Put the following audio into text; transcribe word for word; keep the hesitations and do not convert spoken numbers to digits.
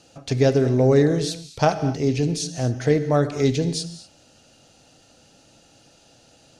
together lawyers, patent agents, and trademark agents,